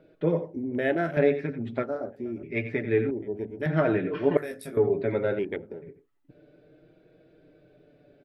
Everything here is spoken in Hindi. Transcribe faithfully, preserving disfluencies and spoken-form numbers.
तो मैं ना हर एक से पूछता था कि एक सेब ले लूं, वो कहते थे हाँ ले लो, वो बड़े अच्छे लोग होते हैं, मना नहीं करते थे।